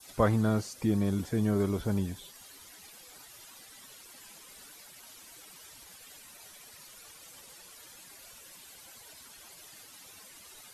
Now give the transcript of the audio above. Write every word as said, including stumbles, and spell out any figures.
páginas tiene El Señor de los Anillos?